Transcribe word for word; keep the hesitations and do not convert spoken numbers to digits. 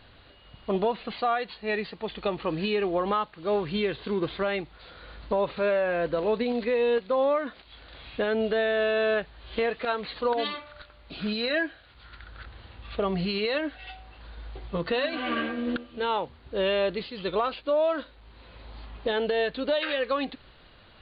on both the sides. Here is supposed to come from here, warm up, go here through the frame of uh, the loading uh, door, and uh, here comes from here, from here. Okay, now uh, this is the glass door, and uh, today we are going to